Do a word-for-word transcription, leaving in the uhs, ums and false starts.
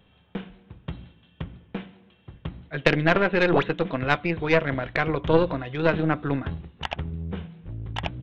Al terminar de hacer el boceto con lápiz voy a remarcarlo todo con ayuda de una pluma.